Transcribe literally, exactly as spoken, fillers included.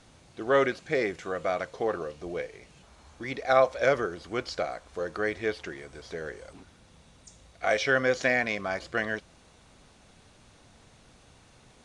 The road is paved for about a quarter of the way. Read Alf Evers' Woodstock for a great history of this area. I sure miss Annie, my Springer.